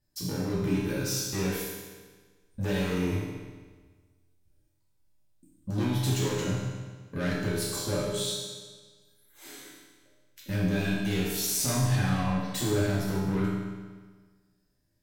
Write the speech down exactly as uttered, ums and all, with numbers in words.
would be this: if they lose to Georgia, right, but it's close, and then if somehow Tua has the worst